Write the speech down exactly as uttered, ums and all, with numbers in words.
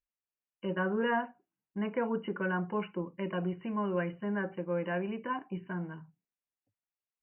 Hedaduraz, neke gutxiko lanpostu eta bizimodua izendatzeko erabilita izan da.